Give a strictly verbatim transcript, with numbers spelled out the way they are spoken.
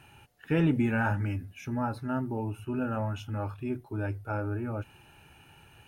خیلی بیرحمین. شما اصلا با اصول روانشناختی کودکپروری آشنا